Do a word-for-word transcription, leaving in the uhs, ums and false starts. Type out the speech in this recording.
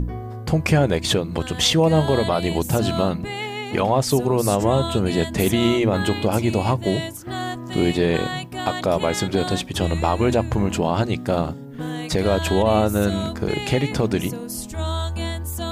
통쾌한 액션, 뭐 좀 시원한 거를 많이 못하지만 영화 속으로나마 좀 이제 대리 만족도 하기도 하고, 또 이제 아까 말씀드렸다시피 저는 마블 작품을 좋아하니까 제가 좋아하는 그 캐릭터들이